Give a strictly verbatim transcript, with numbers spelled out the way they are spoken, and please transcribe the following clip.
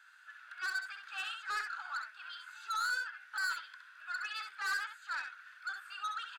Now let's engage our core. Give me strong body. Marina's balustrade. Let's see what we can